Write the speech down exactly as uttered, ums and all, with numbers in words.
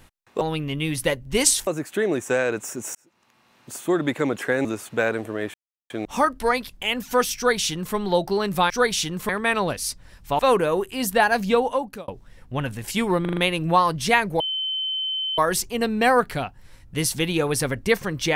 following the news that this was extremely sad. It's, it's sort of become a trend, this bad information. Heartbreak and frustration from local environmentalists. The photo is that of Yooko, one of the few remaining wild jaguars in America. This video is of a different jaguar.